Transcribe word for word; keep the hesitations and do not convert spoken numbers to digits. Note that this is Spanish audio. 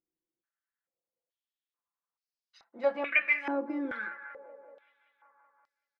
Yo siempre he pensado que